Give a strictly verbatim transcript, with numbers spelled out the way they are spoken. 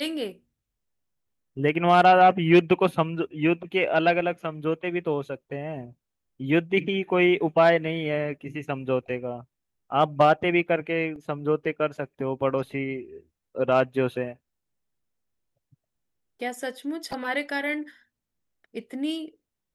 देंगे। लेकिन महाराज आप युद्ध को समझो, युद्ध के अलग अलग समझौते भी तो हो सकते हैं। युद्ध ही कोई उपाय नहीं है किसी समझौते का। आप बातें भी करके समझौते कर सकते हो पड़ोसी राज्यों से। क्या सचमुच हमारे कारण इतनी